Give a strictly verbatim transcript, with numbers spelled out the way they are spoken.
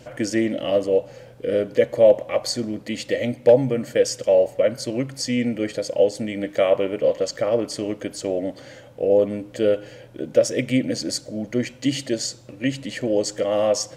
gesehen, also äh, der Korb absolut dicht, der hängt bombenfest drauf. Beim Zurückziehen durch das außenliegende Kabel wird auch das Kabel zurückgezogen und äh, das Ergebnis ist gut. Durch dichtes, richtig hohes Gras